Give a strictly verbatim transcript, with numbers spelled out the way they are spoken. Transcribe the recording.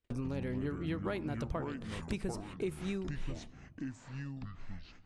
later, and you're you're right in that department, because if you. Because if you